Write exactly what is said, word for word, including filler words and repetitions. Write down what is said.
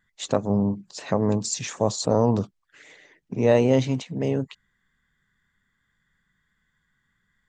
estavam realmente se esforçando. E aí a gente meio que